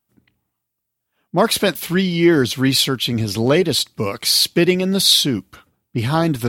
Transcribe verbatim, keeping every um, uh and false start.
Mark spent three years researching his latest book, Spitting in the Soup, Behind the